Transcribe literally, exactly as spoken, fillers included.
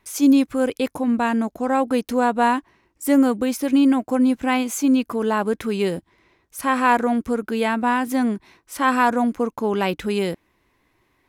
सिनिफोर एखमबा नखराव गैथ'आबा जोङो बैसोरनि नखरनिफ्राय सिनिखौ लाबोथ'यो। साहा रंफोर गैयाबा जों साहा रंफोरखौ लायथ'यो।